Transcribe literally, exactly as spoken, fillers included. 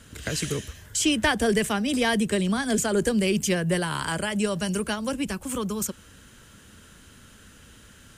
ca și grup. Și tatăl de familie, Adi Căliman, îl salutăm de aici, de la radio, pentru că am vorbit acum vreo două săptămâni